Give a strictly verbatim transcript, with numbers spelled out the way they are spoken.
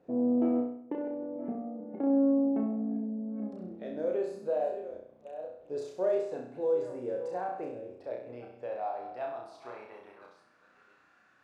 And notice that this phrase employs the uh, tapping technique that I demonstrated